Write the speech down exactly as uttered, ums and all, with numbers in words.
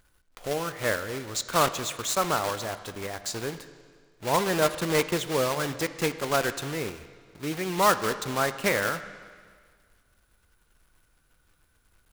Poor Harry was conscious for some hours after the accident, long enough to make his will and dictate the letter to me, leaving Margaret to my care